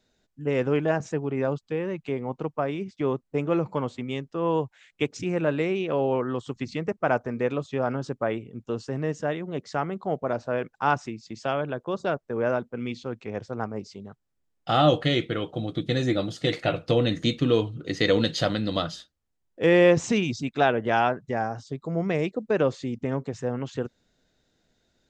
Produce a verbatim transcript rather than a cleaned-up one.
Le doy la seguridad a usted de que en otro país yo tengo los conocimientos que exige la ley o lo suficientes para atender a los ciudadanos de ese país. Entonces es necesario un examen como para saber, ah, sí, si sabes la cosa, te voy a dar permiso de que ejerzas la medicina. Ah, ok, pero como tú tienes, digamos que el cartón, el título, eh, será un examen nomás. Eh, sí, sí, claro, ya, ya soy como médico, pero sí tengo que hacer unos ciertos